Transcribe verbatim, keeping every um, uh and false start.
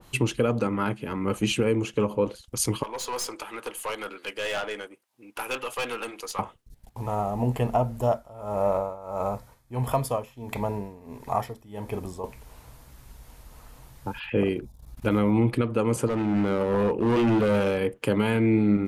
مش مشكلة أبدأ معاك يا عم، مفيش أي مشكلة خالص، بس نخلصوا بس امتحانات الفاينل اللي جاية علينا دي. أنت هتبدأ فاينل إمتى صح؟ انا ممكن ابدا آه، يوم خمسة وعشرين، كمان عشر ايام كده بالظبط. أحي. ده أنا ممكن أبدأ مثلا، آه، أقول آه، كمان